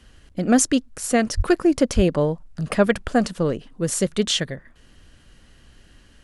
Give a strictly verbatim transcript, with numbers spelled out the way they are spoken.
It must be sent quickly to table and covered plentifully with sifted sugar.